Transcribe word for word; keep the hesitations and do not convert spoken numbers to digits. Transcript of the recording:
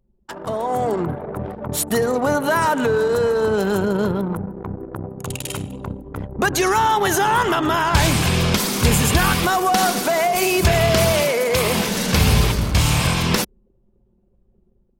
Own, still without love. But you're always on my mind. This is not my world, baby.